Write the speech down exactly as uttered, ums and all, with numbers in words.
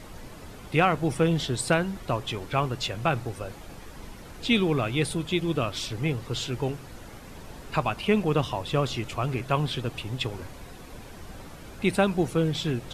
第二部分是三到九章的前半部分，记录了耶稣基督的使命和事工。他把天国的好消息传给当时的贫穷人。第三部分是